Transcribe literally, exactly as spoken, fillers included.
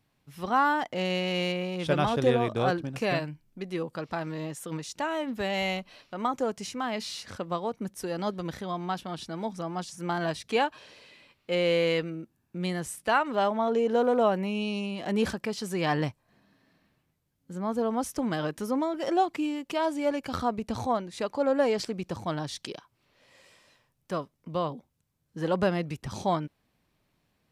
עברה. שנה של ירידות, מן הסתם. כן, בדיוק, אלפיים עשרים ושתיים, ואמרתי לו, תשמע, יש חברות מצוינות במחיר ממש ממש נמוך, זה ממש זמן להשקיע. מן הסתם, והוא אמר לי, לא, לא, לא, אני, אני אחכה שזה יעלה. אז אמרתי לו, מה זאת אומרת? אז הוא אמר, לא, כי, כי אז יהיה לי ככה ביטחון, שהכל עולה, יש לי ביטחון להשקיע. טוב, בואו, זה לא באמת ביטחון.